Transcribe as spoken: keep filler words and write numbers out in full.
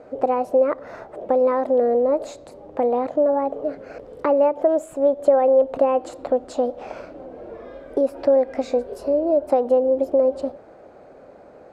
Дразня в полярную ночь, полярного дня. А летом светило не прячет ручей. И столько же тени, за день без ночи.